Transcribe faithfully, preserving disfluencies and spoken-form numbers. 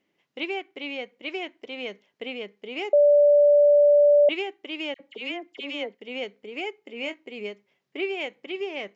Привет, привет, привет, привет, привет, привет. Привет, привет, привет, привет, привет, привет, привет, привет. Привет, привет.